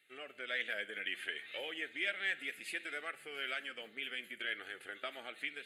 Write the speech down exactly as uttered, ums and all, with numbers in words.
Norte de la isla de Tenerife. Hoy es viernes diecisiete de marzo del año dos mil veintitrés. Nos enfrentamos al fin de